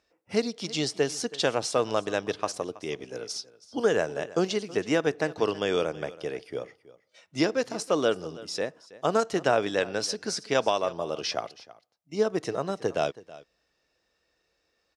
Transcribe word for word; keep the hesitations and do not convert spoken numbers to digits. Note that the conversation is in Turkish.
Her iki cinste sıkça rastlanılabilen bir hastalık diyebiliriz. Bu nedenle öncelikle diyabetten korunmayı öğrenmek gerekiyor. Diyabet hastalarının ise ana tedavilerine sıkı sıkıya bağlanmaları şart. Diyabetin ana tedavi